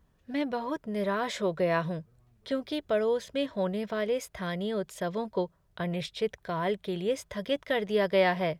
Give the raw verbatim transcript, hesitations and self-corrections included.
मैं बहुत निराश हो गया हूँ क्योंकि पड़ोस में होने वाले स्थानीय उत्सवों को अनिश्चित काल के लिए स्थगित कर दिया गया है।